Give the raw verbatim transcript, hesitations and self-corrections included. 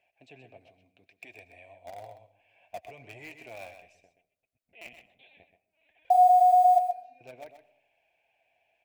한철님 방송도 듣게 되네요. 어, 앞으로 매일 들어야겠어요. 게다가